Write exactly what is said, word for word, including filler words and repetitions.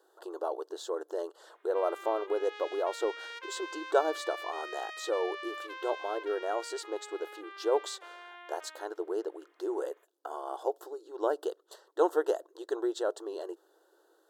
talking about with this sort of thing. We had a lot of fun with it, but we also do some deep dive stuff on that. So if you don't mind your analysis mixed with a few jokes, that's kind of the way that we do it. Uh, hopefully you like it. Don't forget, you can reach out to me any